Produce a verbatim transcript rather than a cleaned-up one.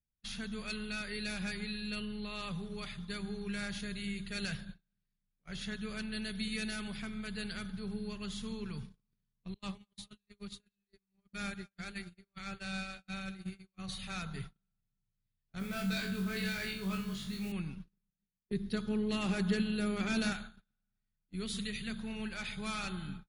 أشهد أن لا إله إلا الله وحده لا شريك له وأشهد أن نبينا محمدا عبده ورسوله اللهم صل وسلم وبارك عليه وعلى آله وأصحابه. أما بعد، فيا أيها المسلمون، اتقوا الله جل وعلا يصلح لكم الأحوال